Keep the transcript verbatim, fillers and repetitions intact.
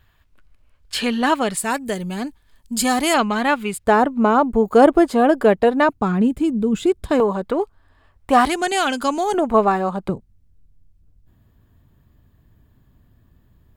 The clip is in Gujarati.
છેલ્લા વરસાદ દરમિયાન જ્યારે અમારા વિસ્તારમાં ભૂગર્ભજળ ગટરના પાણીથી દૂષિત થયું હતું ત્યારે મને અણગમો અનુભવાયો હતો.